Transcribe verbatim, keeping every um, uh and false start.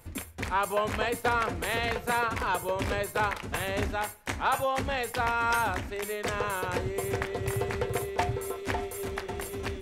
Abomesa, mesa, abomesa, mesa, abomesa, Serena.